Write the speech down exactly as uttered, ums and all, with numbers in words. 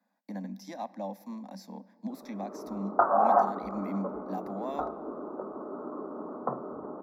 in einem Tier ablaufen, also Muskelwachstum momentan eben im Labor.